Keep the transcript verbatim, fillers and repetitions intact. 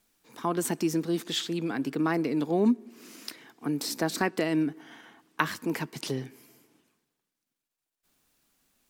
Paulus hat diesen Brief geschrieben an die Gemeinde in Rom und da schreibt er im achten Kapitel: